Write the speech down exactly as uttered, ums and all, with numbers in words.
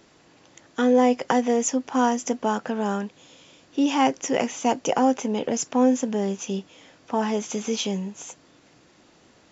Unlike others who passed the buck around, he had to accept the ultimate responsibility for his decisions.